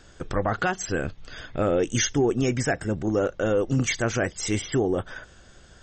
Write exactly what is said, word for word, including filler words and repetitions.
провокация, и что не обязательно было уничтожать села.